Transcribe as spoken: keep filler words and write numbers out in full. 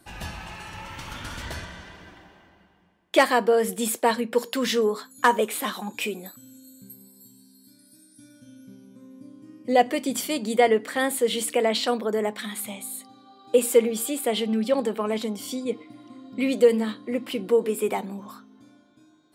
Carabosse disparut pour toujours avec sa rancune. La petite fée guida le prince jusqu'à la chambre de la princesse, et celui-ci, s'agenouillant devant la jeune fille, lui donna le plus beau baiser d'amour.